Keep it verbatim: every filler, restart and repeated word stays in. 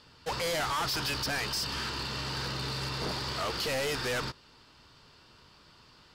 Air oxygen tanks. Okay, they're